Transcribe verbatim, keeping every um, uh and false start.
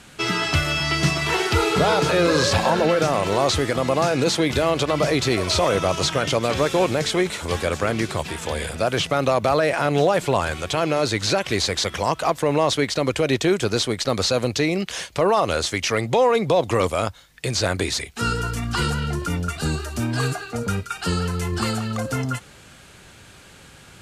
That is On the Way Down. Last week at number nine, this week down to number eighteen. Sorry about the scratch on that record. Next week, we'll get a brand new copy for you. That is Spandau Ballet and Lifeline. The time now is exactly six o'clock, up from last week's number twenty-two to this week's number seventeen. Piranhas featuring Boring Bob Grover in Zambezi.